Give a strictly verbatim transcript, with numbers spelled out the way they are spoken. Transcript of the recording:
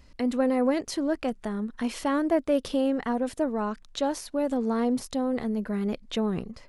And when I went to look at them, I found that they came out of the rock just where the limestone and the granite joined.